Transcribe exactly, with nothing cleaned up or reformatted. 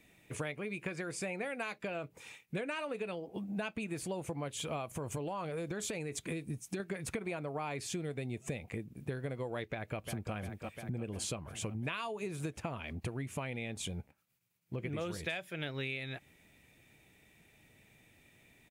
frankly, because they're saying they're not going to, they're not only going to not be this low for much, uh, for, for long, they're saying it's, it's, they're, it's going to be on the rise sooner than you think. It, they're going to go right back up back sometime up, back up, back in the middle up, of summer. So now is the time to refinance and look at these rates. Most definitely. And